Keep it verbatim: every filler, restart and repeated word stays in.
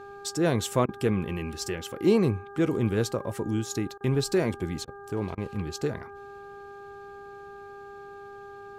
investeringsfond gennem en investeringsforening bliver du investor og får udstedt investeringsbeviser. Det var mange investeringer.